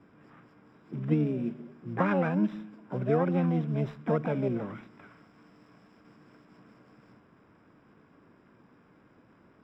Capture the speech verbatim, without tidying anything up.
the balance of the organism is totally lost.